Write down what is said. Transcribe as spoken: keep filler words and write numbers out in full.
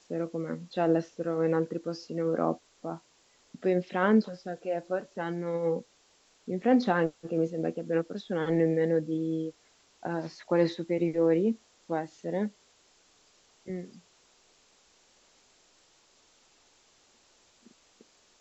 Spero come cioè all'estero in altri posti in Europa. Poi in Francia so che forse hanno, in Francia anche mi sembra che abbiano forse un anno in meno di eh, scuole superiori, può essere. Mm.